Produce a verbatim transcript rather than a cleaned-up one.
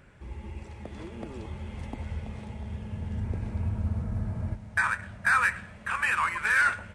Alex, Alex, come in. Are you there?